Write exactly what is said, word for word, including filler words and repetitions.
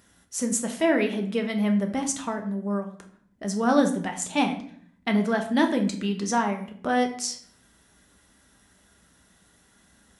since the fairy had given him the best heart in the world, as well as the best head, and had left nothing to be desired, but...